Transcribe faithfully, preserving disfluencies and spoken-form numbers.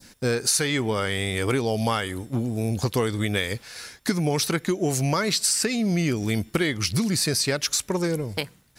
Uh, saiu em abril ou maio um relatório do I N E que demonstra que houve mais de cem mil empregos de licenciados que se perderam. É.